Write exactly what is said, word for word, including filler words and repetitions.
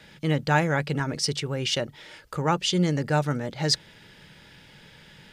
In a dire economic situation, corruption in the government has